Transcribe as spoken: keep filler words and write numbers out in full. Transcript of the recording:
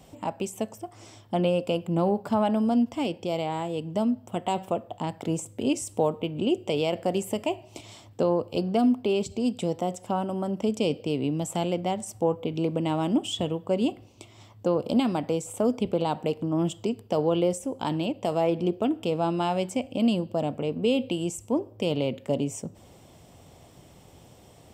આપી શકશો અને કંઈક નવું ખાવાનું મન થાય ત્યારે આ એકદમ ફટાફટ આ ક્રિસ્પી સ્પોટ ઇડલી તૈયાર કરી શકાય। તો એકદમ ટેસ્ટી જોતાં જ ખાવાનું મન થઈ જાય તેવી મસાલેદાર સ્પોટ ઇડલી બનાવવાનું શરૂ કરીએ। તો એના માટે સૌથી પહેલાં આપણે એક નોનસ્ટિક તવો લેશું, આને તવા ઇડલી પણ કહેવામાં આવે છે। એની ઉપર આપણે બે ટીસ્પૂન તેલ એડ કરીશું।